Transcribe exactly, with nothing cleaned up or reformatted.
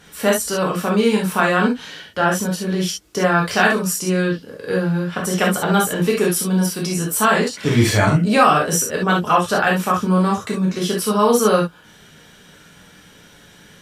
Feste und Familienfeiern, da ist natürlich der Kleidungsstil äh, hat sich ganz anders entwickelt, zumindest für diese Zeit. Inwiefern? Ja, es, man brauchte einfach nur noch gemütliche Zuhause